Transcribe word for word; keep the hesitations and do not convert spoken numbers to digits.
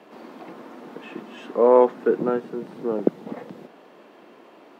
It should just all fit nice and snug.